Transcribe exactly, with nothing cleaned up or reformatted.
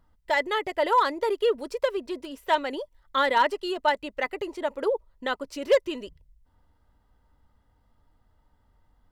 కర్ణాటకలో అందరికీ ఉచిత విద్యుత్తు ఇస్తామని ఆ రాజకీయ పార్టీ ప్రకటించినప్పుడు నాకు చిర్రెత్తింది.